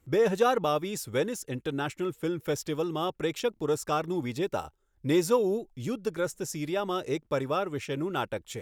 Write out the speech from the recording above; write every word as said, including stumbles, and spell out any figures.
બે હજાર બાવીસ વેનિસ ઇન્ટરનેશનલ ફિલ્મ ફેસ્ટિવલમાં પ્રેક્ષક પુરસ્કારનું વિજેતા, નેઝોઉ યુદ્ધગ્રસ્ત સીરિયામાં એક પરિવાર વિશેનું નાટક છે.